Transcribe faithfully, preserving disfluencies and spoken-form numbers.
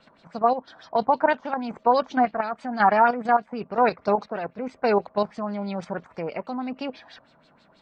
o pokračovaní spoločnej práce na realizácii projektov, ktoré prispejú k posilneniu srbskej ekonomiky